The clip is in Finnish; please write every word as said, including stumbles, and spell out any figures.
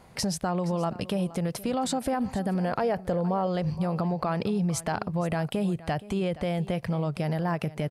tuhatyhdeksänsataaluvulla kehittynyt filosofia tai tämmöinen ajattelumalli, jonka mukaan ihmistä voidaan kehittää tieteen, teknologian ja lääketieteen